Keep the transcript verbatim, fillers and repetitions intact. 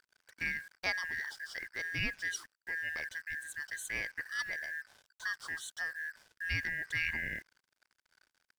Она ясно заявляет, что понимаете, что это самое, а мне так, как устали, не думаю.